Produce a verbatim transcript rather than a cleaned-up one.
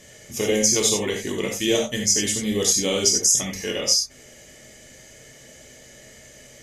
Conferencias sobre geografía en seis universidades extranjeras.